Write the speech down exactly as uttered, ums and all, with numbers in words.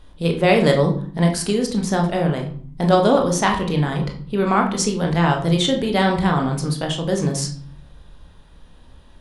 He ate very little and excused himself early, and although it was Saturday night, he remarked as he went out that he should be downtown on some special business.